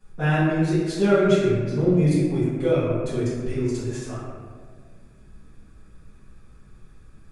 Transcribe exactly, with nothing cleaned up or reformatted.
Band music, stirring tunes, and all music with go to it appeals to this time.